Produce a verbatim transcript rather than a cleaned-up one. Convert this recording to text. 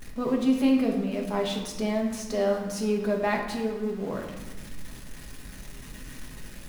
What would you think of me if I should stand still and see you go back to your reward?